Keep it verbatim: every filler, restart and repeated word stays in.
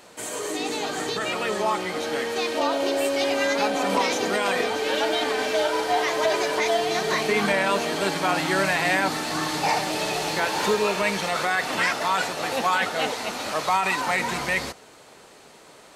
Strictly walking stick. Walking stick. Comes from Australia. What does it feel like? Female. She lives about a year and a half. She's got two little wings on her back. Can't possibly fly because her body's way too big.